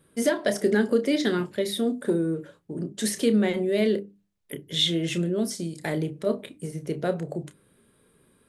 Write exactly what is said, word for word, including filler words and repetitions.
bizarre parce que d'un côté, j'ai l'impression que tout ce qui est manuel, je, je me demande si à l'époque, ils n'étaient pas beaucoup